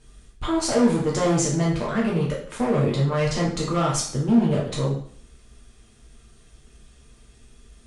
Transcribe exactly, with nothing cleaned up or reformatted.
Pass over the days of mental agony that followed in my attempt to grasp the meaning of it all.